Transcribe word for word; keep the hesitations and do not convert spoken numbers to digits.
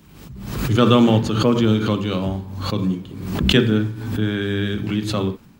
Wiadomo, o co chodzi, chodzi o chodniki. Kiedy y, ulica